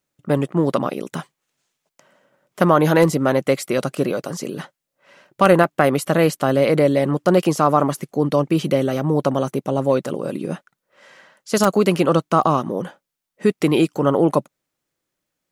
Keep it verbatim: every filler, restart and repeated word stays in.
Mennyt muutama ilta. Tämä on ihan ensimmäinen teksti, jota kirjoitan sillä. Pari näppäimistä reistailee edelleen, mutta nekin saa varmasti kuntoon pihdeillä ja muutamalla tipalla voiteluöljyä. Se saa kuitenkin odottaa aamuun. Hyttini ikkunan ulkopuolella